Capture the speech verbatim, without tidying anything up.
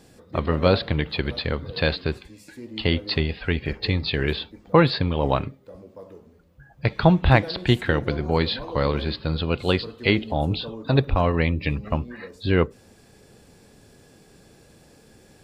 of reverse conductivity of the tested K T three fifteen series or a similar one. A compact speaker with a voice coil resistance of at least eight ohms and a power ranging from zero